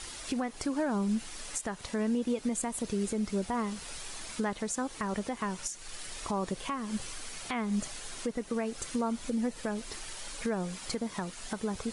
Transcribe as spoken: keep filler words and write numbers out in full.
She went to her own, stuffed her immediate necessities into a bag, let herself out of the house, called a cab, and, with a great lump in her throat, drove to the help of Letty.